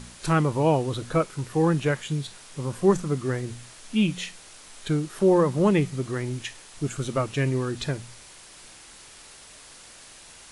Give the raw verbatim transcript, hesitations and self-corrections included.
time of all was a cut from four injections of a fourth of a grain each to four of one-eighth of a grain each, which was about January tenth.